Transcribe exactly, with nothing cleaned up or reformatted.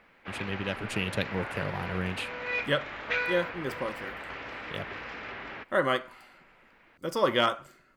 maybe that Virginia Tech, North Carolina range. Yep. Yeah, I think that's probably fair. Yeah. All right, Mike. That's all I got.